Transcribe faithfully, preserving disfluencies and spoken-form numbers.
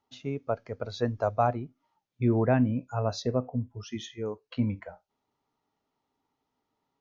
així perquè presenta bari i urani a la seva composició química.